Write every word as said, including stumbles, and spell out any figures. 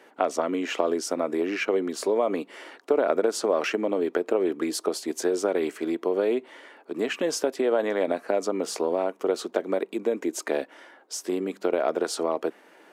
a zamýšľali sa nad Ježišovými slovami, ktoré adresoval Šimonovi Petrovi v blízkosti Cézarei Filipovej, v dnešnej stati Evanjelia nachádzame slová, ktoré sú takmer identické s tými, ktoré adresoval Petr.